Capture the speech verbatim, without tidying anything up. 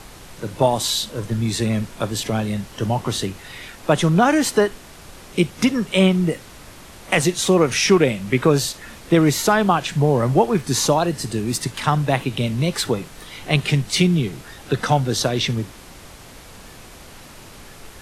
the boss of the Museum of Australian Democracy. But you'll notice that it didn't end as it sort of should end, because there is so much more. And what we've decided to do is to come back again next week and continue the conversation with